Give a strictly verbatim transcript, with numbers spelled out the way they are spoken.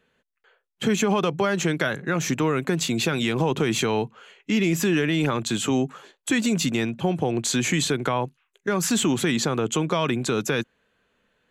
退休后的不安全感让许多人更倾向延后退休。一零四人力银行指出，最近几年通膨持续升高，让四十五岁以上的中高龄者在